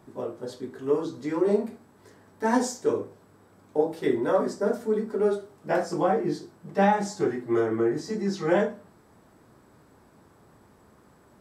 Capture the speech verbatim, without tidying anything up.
the valve must be closed during diastole. Okay, now it's not fully closed. That's why it's diastolic murmur. You see this red?